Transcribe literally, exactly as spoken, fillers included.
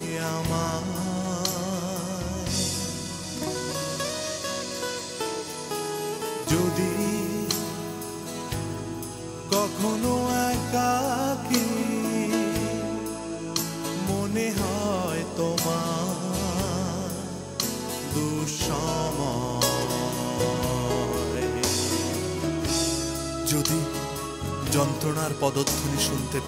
যদি কখনো একাকী মনে হয় তোমার দুঃসময়, যদি যন্ত্রণার পদধ্বনি শুনতে